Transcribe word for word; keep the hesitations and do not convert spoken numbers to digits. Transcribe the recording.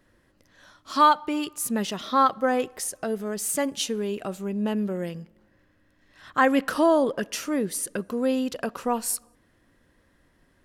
Heartbeats measure heartbreaks over a century of remembering. I recall a truce agreed across